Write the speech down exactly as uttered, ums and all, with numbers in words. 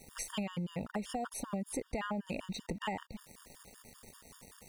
I saw someone sit down on the edge of the bed.